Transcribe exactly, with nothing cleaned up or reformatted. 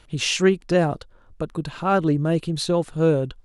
He shrieked out, but could hardly make himself heard.